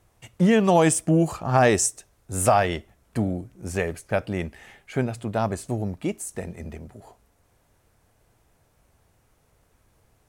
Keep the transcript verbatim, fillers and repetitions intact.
Ihr neues Buch heißt Sei du selbst. Kathleen, schön, dass du da bist. Worum geht's denn in dem Buch?